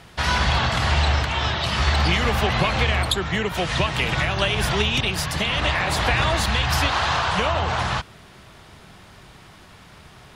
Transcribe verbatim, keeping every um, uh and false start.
Beautiful bucket after beautiful bucket. L A's lead is ten as Fowles makes it no.